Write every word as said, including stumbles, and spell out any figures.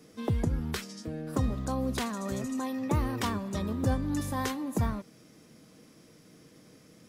Không một câu chào em anh đã vào nhà nhung gấm sáng sao.